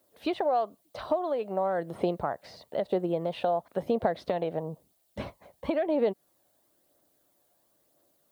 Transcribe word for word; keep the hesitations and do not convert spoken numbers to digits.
Future World totally ignored the theme parks. After the initial, the theme parks don't even, they don't even